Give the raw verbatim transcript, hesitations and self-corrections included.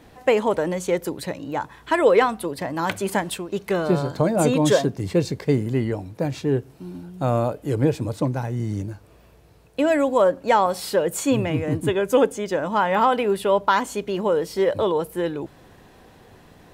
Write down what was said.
背后的那些组成一样，它如果用组成，然后计算出一个基准，就是同样的公式的确是可以利用，但是，呃，有没有什么重大意义呢？因为如果要舍弃美元这个做基准的话，然后例如说巴西币或者是俄罗斯卢。